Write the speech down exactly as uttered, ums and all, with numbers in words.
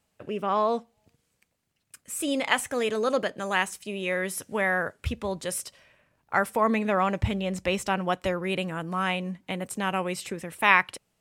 we've all seen escalate a little bit in the last few years, where people just are forming their own opinions based on what they're reading online, and it's not always truth or fact.